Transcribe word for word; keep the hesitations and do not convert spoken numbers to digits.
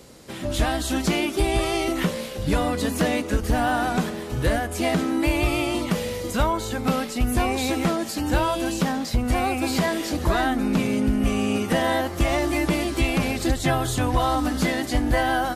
专属记忆，有着最独特的甜蜜，总是不经意偷偷想起你，关于你的点点滴滴，这就是我们之间的。